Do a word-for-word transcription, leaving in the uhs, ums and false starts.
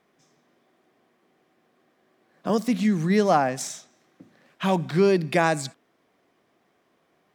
I don't think you realize how good God's